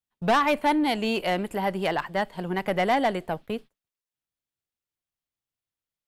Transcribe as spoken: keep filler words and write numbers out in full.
باعثا لمثل هذه الأحداث؟ هل هناك دلالة للتوقيت؟